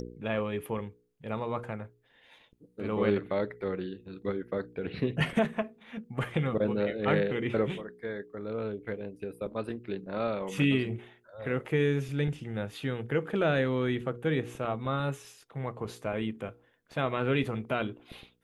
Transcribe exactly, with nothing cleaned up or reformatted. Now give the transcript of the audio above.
La de Body Form. Era más bacana. Es Pero Body bueno. Factory, es Body Factory. Bueno, Bueno, Body eh, Factory. pero ¿por qué? ¿Cuál es la diferencia? ¿Está más inclinada o menos Sí, creo inclinada? que es la inclinación. Creo que la de Body Factory está más como acostadita, o sea, más horizontal.